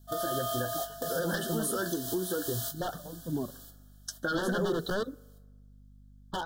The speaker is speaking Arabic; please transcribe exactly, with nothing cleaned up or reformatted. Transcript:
بس عجبتي لا معلش قول سؤال تاني قول سؤال تاني لا قلت مرة. طب عايز ابقى